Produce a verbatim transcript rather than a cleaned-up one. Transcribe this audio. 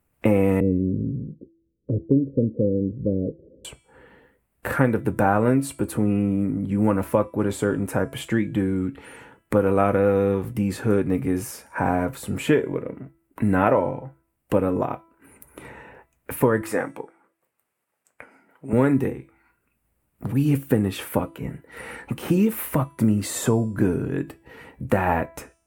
And I think sometimes that kind of the balance between you want to fuck with a certain type of street dude, but a lot of these hood niggas have some shit with them. Not all, but a lot. For example, one day, we had finished fucking. Like, he fucked me so good that